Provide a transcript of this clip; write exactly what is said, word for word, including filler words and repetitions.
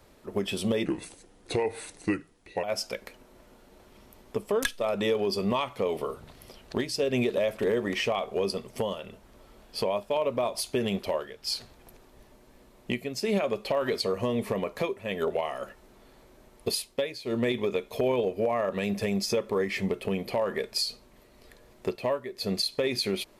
which is made of tough, thick plastic. The first idea was a knockover. Resetting it after every shot wasn't fun, so I thought about spinning targets. You can see how the targets are hung from a coat hanger wire. A spacer made with a coil of wire maintains separation between targets. The targets and spacers